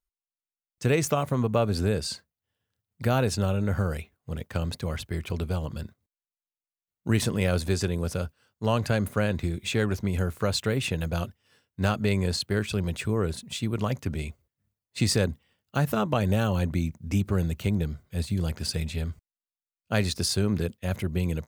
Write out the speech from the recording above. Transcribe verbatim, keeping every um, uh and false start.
Today's thought from above is this: God is not in a hurry when it comes to our spiritual development. Recently, I was visiting with a longtime friend who shared with me her frustration about not being as spiritually mature as she would like to be. She said, "I thought by now I'd be deeper in the kingdom, as you like to say, Jim. I just assumed that after being in a